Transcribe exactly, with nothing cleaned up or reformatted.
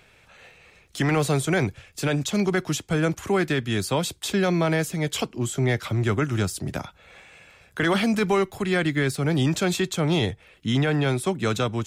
김인호 선수는 지난 천구백구십팔 년 프로에 데뷔해서 십칠 년 만에 생애 첫 우승의 감격을 누렸습니다. 그리고 핸드볼 코리아 리그에서는 인천시청이 이 년 연속 여자부